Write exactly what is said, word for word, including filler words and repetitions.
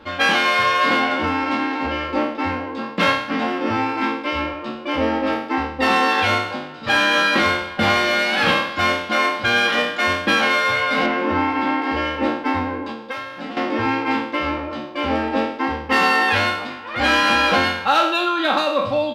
Hallelujah, how the folk